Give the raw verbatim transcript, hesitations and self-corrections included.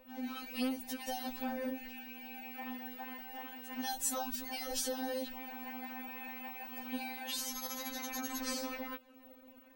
That song from the other side. Here's